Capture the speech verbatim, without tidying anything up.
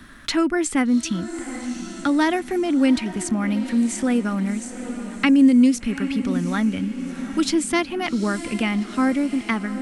October seventeenth. A letter for midwinter this morning from the slave owners, I mean the newspaper people in London, which has set him at work again harder than ever.